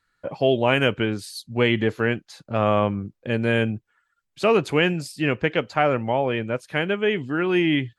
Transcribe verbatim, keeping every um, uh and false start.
whole lineup is way different. Um, and then saw the Twins, you know, pick up Tyler Mahle, and that's kind of a really